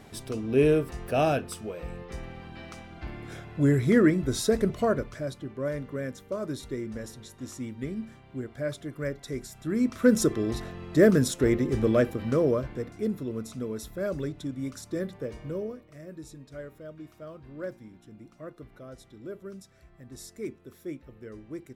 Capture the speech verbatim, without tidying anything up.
is to live God's way. We're hearing the second part of Pastor Brian Grant's Father's Day message this evening, where Pastor Grant takes three principles demonstrated in the life of Noah that influenced Noah's family to the extent that Noah and his entire family found refuge in the ark of God's deliverance and escaped the fate of their wicked